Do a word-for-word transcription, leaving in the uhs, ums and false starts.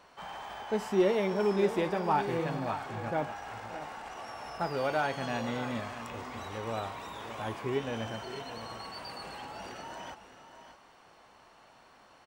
ไปเสียเองครับลูกนี้เสียจังหวะเองจังหวะครับถ้าเผื่อว่าได้คะแนนนี้เนี่ยเรียกว่าตายชื้นเลยนะครับ